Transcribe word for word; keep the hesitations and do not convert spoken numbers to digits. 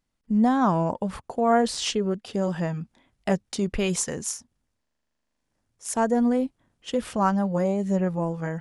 Now, of course, she would kill him at two paces. Suddenly, she flung away the revolver.